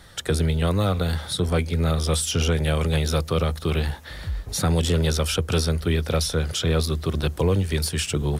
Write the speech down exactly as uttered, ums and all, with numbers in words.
zmieniona, ale z uwagi na zastrzeżenia organizatora, który samodzielnie zawsze prezentuje trasę przejazdu Tour de Pologne, więcej szczegółów